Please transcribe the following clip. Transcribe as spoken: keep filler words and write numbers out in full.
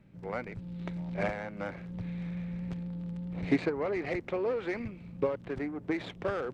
Plenty. And uh, he said, well, he'd hate to lose him, but that he would be superb.